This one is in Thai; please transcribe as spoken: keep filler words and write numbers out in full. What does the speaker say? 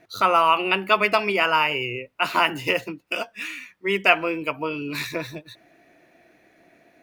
ขอร้องงั้นก็ไม่ต้องมีอะไรอาหารเย็นมีแต่มึงกับมึง